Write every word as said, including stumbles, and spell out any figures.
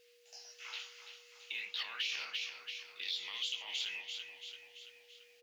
In Tarsha is most often